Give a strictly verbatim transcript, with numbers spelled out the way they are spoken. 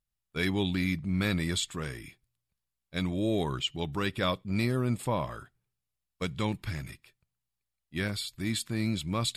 They will lead many astray, and wars will break out near and far. But don't panic. Yes, these things must